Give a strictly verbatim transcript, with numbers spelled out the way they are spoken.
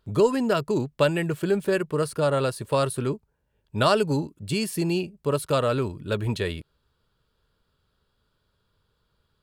గోవిందాకు పన్నెండు ఫిల్మ్ఫేర్ పురస్కారాల సిఫార్సులు, నాలుగు జీ సినీ పురస్కారాలు లభించాయి.